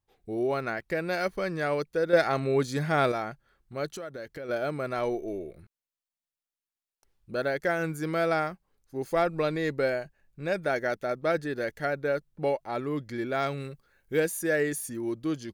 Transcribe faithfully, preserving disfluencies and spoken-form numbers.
wòwɔna ke ne eƒe nyawo te ɖe amewo dzi hã la, metsɔa ɖeke le eme na wo o. Gbe ɖeka ŋdi me la, fofoa gblɔ nɛ be neda gatagbadzɛ ɖeka ɖe kpɔ alo gli la ŋu ɣe sia ɣi si wòdo dzi